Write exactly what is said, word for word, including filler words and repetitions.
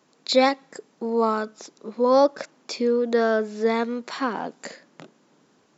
Jack was walked to the theme park.